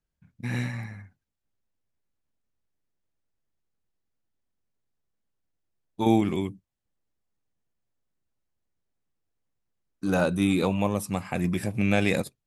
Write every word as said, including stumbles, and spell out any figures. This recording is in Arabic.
قول قول. لا دي اول مره اسمعها، دي بيخاف منها ليه اصلا؟